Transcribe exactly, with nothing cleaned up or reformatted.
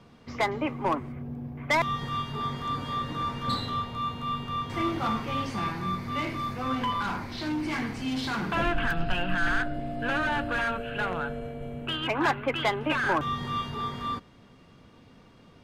近 lift 門。香港機場 lift going up， 升降機上。多層地下 lower ground floor。請勿貼近 lift 門。